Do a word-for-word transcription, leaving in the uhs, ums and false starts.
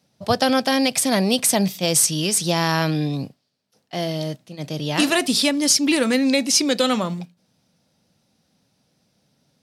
Οπότε όταν ξανανοίξαν θέσεις για ε, την εταιρεία... Ήβρα τυχαία μια συμπληρωμένη αίτηση με το όνομά μου.